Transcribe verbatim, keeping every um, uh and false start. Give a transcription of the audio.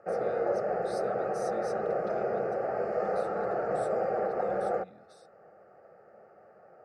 por Seven Seas Entertainment en su distribución por Estados Unidos.